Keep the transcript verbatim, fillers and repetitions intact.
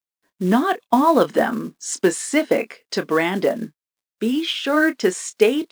not all of them specific to Brandon. Be sure to stay